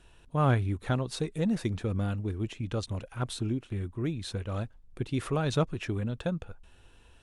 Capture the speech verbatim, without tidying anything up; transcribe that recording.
"Why, you cannot say anything to a man with which he does not absolutely agree," said I, "but he flies up at you in a temper."